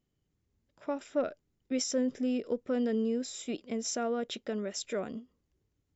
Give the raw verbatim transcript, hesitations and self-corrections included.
Crawford recently opened a new Sweet and Sour Chicken restaurant